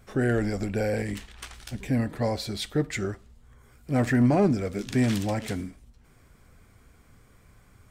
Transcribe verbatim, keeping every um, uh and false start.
prayer the other day, I came across this scripture, and I was reminded of it being likened